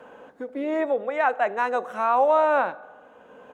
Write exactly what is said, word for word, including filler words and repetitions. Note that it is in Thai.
คือพี่ผมไม่อยากแต่งงานกับเขาอะ